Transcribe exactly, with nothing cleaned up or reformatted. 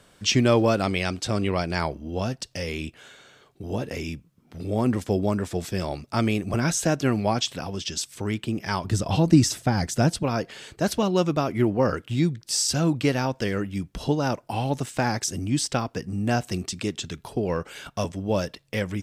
But you know what? I mean, I'm telling you right now, what a, what a wonderful, wonderful film. I mean, when I sat there and watched it, I was just freaking out because all these facts, that's what I, that's what I love about your work. You so get out there, you pull out all the facts and you stop at nothing to get to the core of what everything